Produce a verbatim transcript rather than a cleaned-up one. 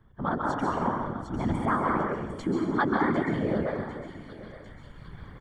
a month's job, and a salary of two hundred a year.